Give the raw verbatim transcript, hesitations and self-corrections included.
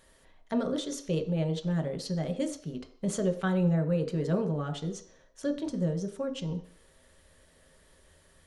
And malicious fate managed matters so that his feet, instead of finding their way to his own galoshes, slipped into those of fortune.